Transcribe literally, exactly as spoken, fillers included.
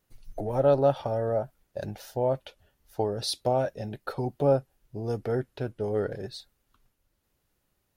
Guadalajara and fought for a spot in Copa Libertadores.